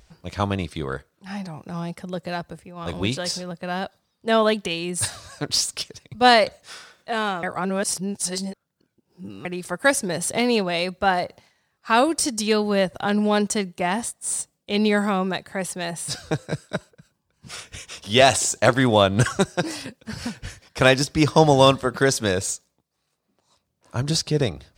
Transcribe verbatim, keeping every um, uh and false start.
Like how many fewer? I don't know. I could look it up if you want. Like Would weeks? you like me to look it up? No, like days. I'm just kidding. But um, everyone was ready for Christmas anyway. But how to deal with unwanted guests in your home at Christmas? Yes, everyone. Can I just be home alone for Christmas? I'm just kidding.